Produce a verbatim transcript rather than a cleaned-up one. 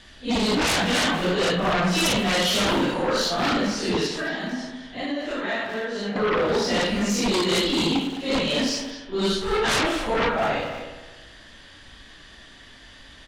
You did not doubt but that Bronstein had shown the correspondence to his friends, and that the Rattlers and Earls had conceded that he, Phineas, was put out of court by it.